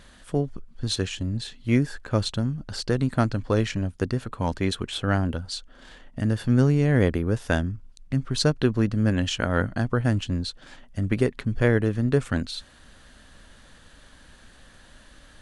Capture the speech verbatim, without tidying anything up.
Full positions, youth, custom, a steady contemplation of the difficulties which surround us, and a familiarity with them, imperceptibly diminish our apprehensions and beget comparative indifference.